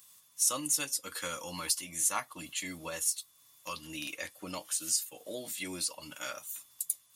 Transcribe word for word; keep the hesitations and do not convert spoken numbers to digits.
Sunsets occur almost exactly due west on the equinoxes for all viewers on Earth.